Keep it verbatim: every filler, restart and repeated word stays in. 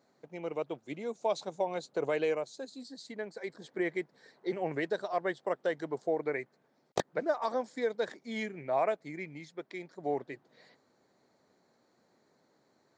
werknemer wat op video vasgevang is terwyl hy rassistiese sienings uitgespreek het en onwettige arbeidspraktyke bevorder het. Binne agt en veertig uur nadat hierdie nuus bekend geword het,